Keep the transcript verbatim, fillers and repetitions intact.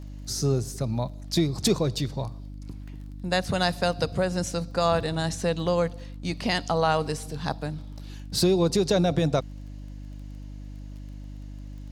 是什么？最最后一句话。And that's when I felt the presence of God, and I said, Lord, you can't allow this to happen. 所以我就在那边的